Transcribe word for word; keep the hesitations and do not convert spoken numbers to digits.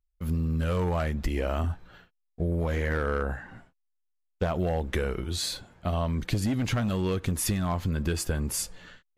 have no idea where that wall goes, um, because even trying to look and seeing off in the distance,